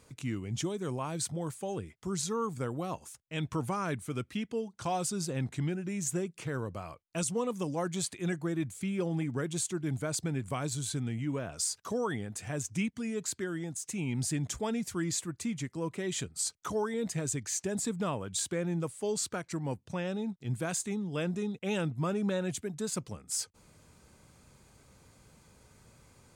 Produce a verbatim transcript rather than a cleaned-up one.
you enjoy their lives more fully, preserve their wealth, and provide for the people, causes, and communities they care about. As one of the largest integrated fee-only registered investment advisors in the U S, Corient has deeply experienced teams in twenty-three strategic locations. Corient has extensive knowledge spanning the full spectrum of planning, investing, lending, and money management disciplines.